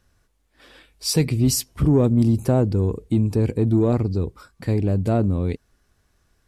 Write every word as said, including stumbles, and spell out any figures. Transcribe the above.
Sekvis plua militado inter Eduardo kaj la danoj.